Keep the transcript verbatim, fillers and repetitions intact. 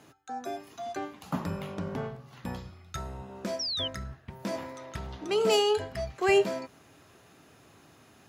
明明，喂。